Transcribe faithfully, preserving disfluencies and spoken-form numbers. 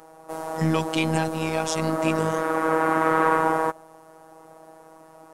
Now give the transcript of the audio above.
Lo que nadie ha sentido.